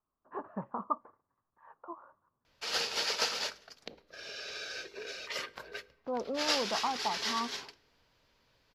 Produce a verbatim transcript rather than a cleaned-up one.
然后都对，因为我的二宝他